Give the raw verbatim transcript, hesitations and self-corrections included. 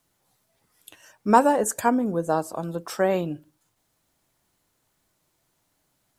Mother is coming with us on the train.